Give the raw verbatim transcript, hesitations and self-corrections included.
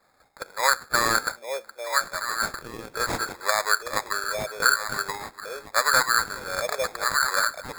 The North North, North North, North North. This is Robert over. Robert over. Robert over. Robert over.